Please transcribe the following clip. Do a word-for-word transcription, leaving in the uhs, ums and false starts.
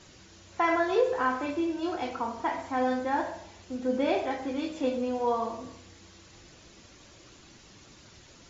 families are facing new and complex challenges in today's rapidly changing world